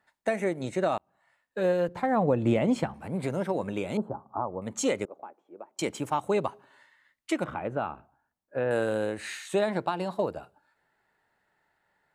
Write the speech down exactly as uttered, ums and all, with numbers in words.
但是你知道，呃，他让我联想吧，你只能说我们联想啊，我们借这个话题吧，借题发挥吧。这个孩子啊，呃，虽然是八零后的。